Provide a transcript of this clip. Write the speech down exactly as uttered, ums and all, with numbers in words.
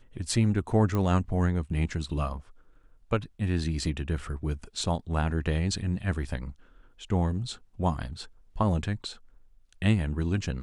It seemed a cordial outpouring of nature's love. But it is easy to differ with Salt latter days in everything: storms, wives, politics, and religion.